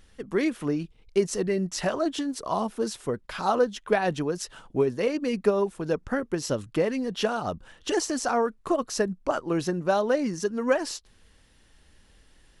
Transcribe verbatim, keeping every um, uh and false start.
Briefly, it's an intelligence office for college graduates where they may go for the purpose of getting a job, just as our cooks and butlers and valets and the rest.